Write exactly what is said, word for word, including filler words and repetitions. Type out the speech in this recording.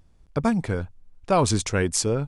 A banker. That was his trade, sir.